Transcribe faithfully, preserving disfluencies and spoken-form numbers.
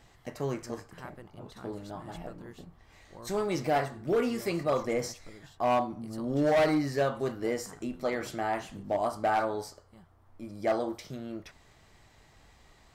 I totally tilted the camera. That was totally not my head moving. So anyways, guys, what do you think about this? Um, what is up with this? eight player Smash, boss battles, yellow team...